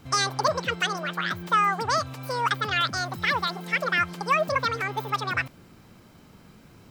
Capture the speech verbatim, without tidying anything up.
And it didn't become fun anymore for us. So we went to a seminar, and this guy was there, and he was talking about, if you're in single-family homes, this is what your mailbox